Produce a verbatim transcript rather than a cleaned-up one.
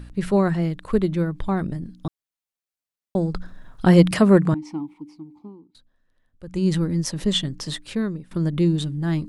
Before I had quitted your apartment, I had covered myself with some clothes, but these were insufficient to secure me from the dews of night.